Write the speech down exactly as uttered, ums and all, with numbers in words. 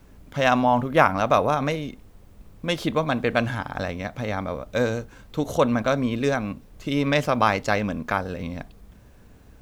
พยายามมองทุกอย่างแล้วแบบว่าไม่ไม่คิดว่ามันเป็นปัญหาอะไรเงี้ยพยายามแบบว่าเออทุกคนมันก็มีเรื่องที่ไม่สบายใจเหมือนกันอะไรเงี้ย